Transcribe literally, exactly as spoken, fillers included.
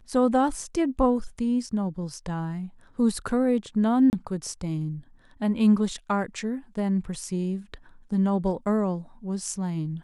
So thus did both these nobles die, whose courage none could stain. An English archer then perceived the noble Earl was slain.